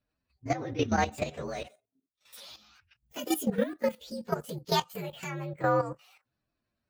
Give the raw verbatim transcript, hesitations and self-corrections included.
That would be my takeaway. For this group of people to get to the common goal,